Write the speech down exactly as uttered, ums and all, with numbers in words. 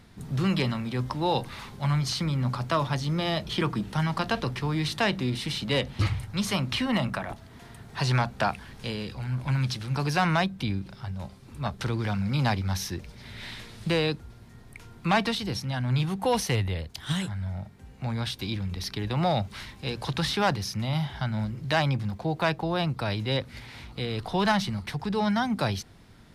文芸の魅力を尾道市民の方をはじめ広く一般の方と共有したいという趣旨でにせんきゅうねんから始まった、えー、尾道文学三昧っていうあの、まあ、プログラムになります。で毎年ですねあのに部構成で、はい、あの催しているんですけれども、えー、今年はですねあのだいに部の公開講演会で、えー、講談師の極道南海